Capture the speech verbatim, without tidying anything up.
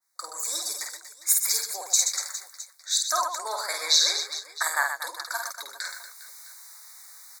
Увидит, стрекочет, что плохо лежит, она тут как тут.